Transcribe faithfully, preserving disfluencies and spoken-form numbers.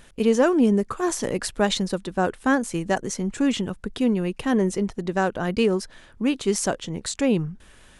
It is only in the crasser expressions of devout fancy that this intrusion of pecuniary canons into the devout ideals reaches such an extreme.